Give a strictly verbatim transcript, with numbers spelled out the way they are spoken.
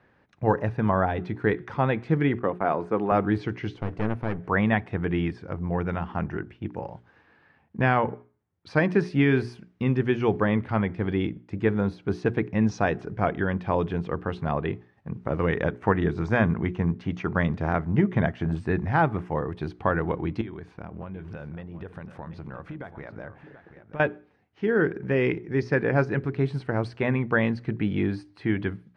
or fMRI, to create connectivity profiles that allowed researchers to identify brain activities of more than one hundred people. Now, scientists use individual brain connectivity to give them specific insights about your intelligence or personality. And by the way, at forty Years of Zen, we can teach your brain to have new connections it didn't have before, which is part of what we do with uh, one of the many different forms of neurofeedback we have there. But here they, they said it has implications for how scanning brains could be used to de-